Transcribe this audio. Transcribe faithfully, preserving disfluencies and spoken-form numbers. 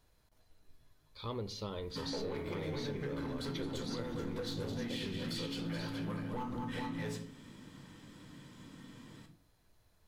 Common signs of Sane-Weill syndrome are gentle suffering.